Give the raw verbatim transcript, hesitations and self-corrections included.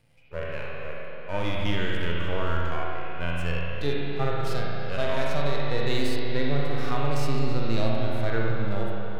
right now. All you hear is their corner talking. That's it. Dude, one hundred percent. Like, I saw they, they, they, used, they went through how many seasons of The Ultimate Fighter with no